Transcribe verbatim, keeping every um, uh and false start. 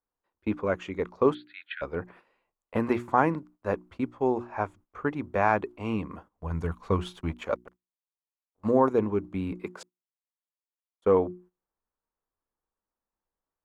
People actually get close to each other, and they find that people have pretty bad aim when they're close to each other, more than would be ex- so